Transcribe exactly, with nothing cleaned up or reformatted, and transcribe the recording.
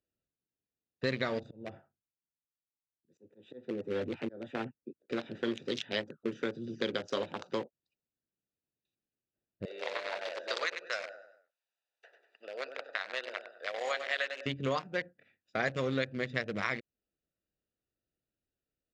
ترجع وتصلّحها. بس أنت مش شايف إن هي دي حاجة بشعة؟ أنت كده حرفيًا مش هتعيش حياتك، كل شوية تفضل ترجع تصلّح أخطاء. آآ لو أنت لو أنت بتعملها لو هو الآلة دي ليك لوحدك، ساعتها أقول لك ماشي هتبقى حاجة